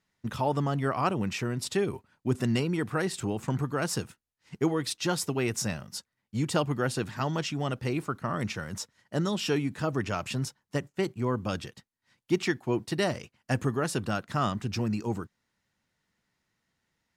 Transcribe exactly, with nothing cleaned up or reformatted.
And call them on your auto insurance too with the Name Your Price tool from Progressive. It works just the way it sounds. You tell Progressive how much you want to pay for car insurance, and they'll show you coverage options that fit your budget. Get your quote today at progressive dot com to join the over